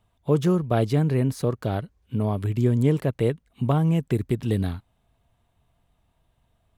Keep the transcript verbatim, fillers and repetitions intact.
Azerbaijan ᱨᱮᱱ ᱥᱚᱨᱠᱟᱨ ᱱᱚᱣᱟ ᱵᱷᱤᱰᱤᱭᱳ ᱧᱮᱞ ᱠᱟᱛᱮᱫ ᱵᱟᱝ ᱮ ᱛᱤᱨᱯᱤᱛ ᱞᱮᱱᱟ ᱾